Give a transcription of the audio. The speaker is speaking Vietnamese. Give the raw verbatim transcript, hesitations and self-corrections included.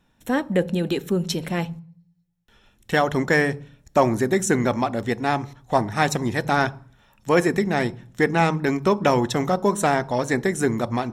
Pháp được nhiều địa phương triển khai. Theo thống kê, tổng diện tích rừng ngập mặn ở Việt Nam khoảng hai trăm nghìn hectare. Với diện tích này, Việt Nam đứng top đầu trong các quốc gia có diện tích rừng ngập mặn